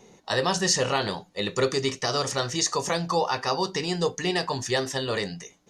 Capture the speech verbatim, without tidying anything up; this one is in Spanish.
Además de Serrano, el propio dictador Francisco Franco acabó teniendo plena confianza en Lorente.